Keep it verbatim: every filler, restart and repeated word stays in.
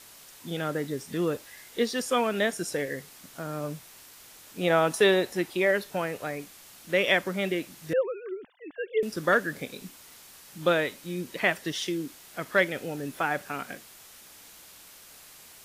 you know, they just do it. It's just so unnecessary. Um, you know, to, to Kiara's point, like, they apprehended Dylan to Burger King, but you have to shoot a pregnant woman five times.